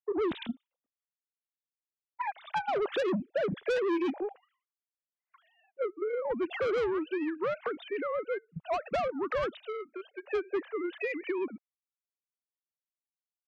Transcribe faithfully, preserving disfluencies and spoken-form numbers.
regards to the statistics of this game,